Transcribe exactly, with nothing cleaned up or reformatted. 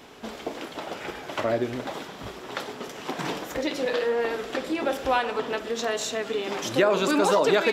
Правильно. Скажите, какие у вас планы вот на ближайшее время? Что я уже сказал, я